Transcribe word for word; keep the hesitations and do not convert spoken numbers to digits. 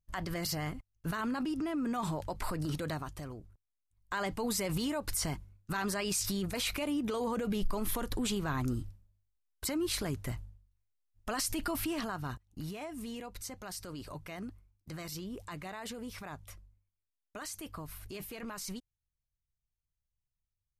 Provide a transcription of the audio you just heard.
a dveře vám nabídne mnoho obchodních dodavatelů. Ale pouze výrobce vám zajistí veškerý dlouhodobý komfort užívání. Přemýšlejte. Plastikov Jihlava je výrobce plastových oken, dveří a garážových vrat. Plastikov je firma s